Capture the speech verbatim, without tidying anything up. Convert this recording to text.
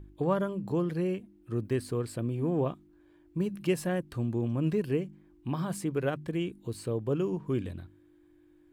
ᱳᱣᱟᱨᱟᱝᱜᱚᱞ ᱨᱮ ᱨᱩᱫᱨᱮᱥᱣᱚᱨ ᱥᱟᱢᱤᱭᱟᱜ ᱢᱤᱫᱜᱮᱥᱟᱭ ᱛᱷᱩᱢᱵᱩ ᱢᱚᱱᱫᱤᱨ ᱨᱮ ᱢᱚᱦᱟᱥᱤᱵᱨᱟᱛᱨᱤ ᱩᱛᱥᱚᱵ ᱵᱟᱞᱩ ᱦᱩᱭ ᱞᱮᱱᱟ ᱾